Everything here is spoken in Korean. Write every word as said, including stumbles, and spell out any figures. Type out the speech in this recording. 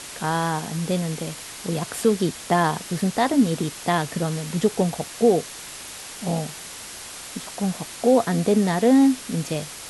안 되는데 뭐 약속이 있다, 무슨 다른 일이 있다 그러면 무조건 걷고 어 무조건 걷고 안 된 날은 이제